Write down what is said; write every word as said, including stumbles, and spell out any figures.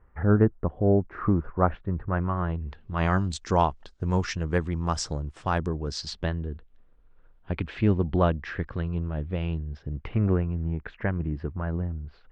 heard it, the whole truth rushed into my mind. My arms dropped. The motion of every muscle and fiber was suspended. I could feel the blood trickling in my veins and tingling in the extremities of my limbs.